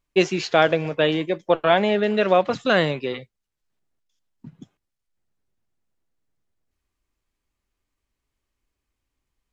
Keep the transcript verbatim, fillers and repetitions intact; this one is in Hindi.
कैसी स्टार्टिंग बताइए कि पुराने एवेंजर वापस लाए हैं क्या ये?